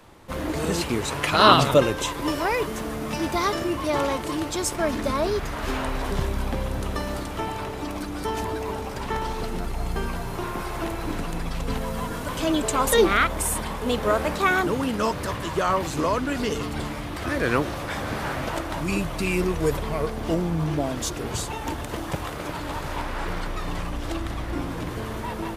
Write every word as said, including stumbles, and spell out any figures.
This here's a Karen's ah. village. You heard? My dad prepared like you just for a date. Can you toss an axe? Me brother can. No, he knocked up the Jarl's laundry maid. I don't know. We deal with our own monsters.